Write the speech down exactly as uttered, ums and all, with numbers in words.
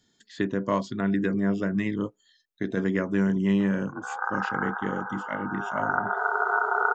ce qui s'était passé dans les dernières années, là, que tu avais gardé un lien euh, aussi proche avec euh, tes frères et tes sœurs.